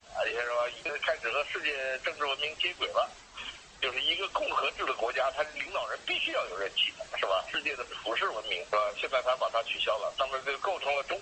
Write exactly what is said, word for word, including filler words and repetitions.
也是吧，已经开始和世界政治文明接轨了。就是一个共和制的国家，它的领导人必须要有任期的，是吧？世界的普世文明，是吧？现在他把它取消了，那么就构成了中